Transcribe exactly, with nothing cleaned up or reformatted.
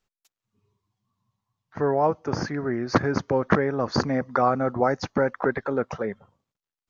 Throughout the series, his portrayal of Snape garnered widespread critical acclaim.